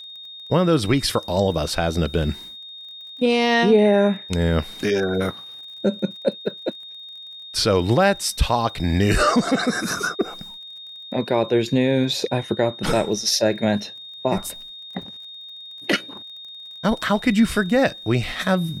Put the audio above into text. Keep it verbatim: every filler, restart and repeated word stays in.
One of those weeks for all of us, hasn't it been? Yeah. Yeah. Yeah. Yeah. So let's talk news. Oh God, there's news. I forgot that that was a segment. Fuck. How, how could you forget? We have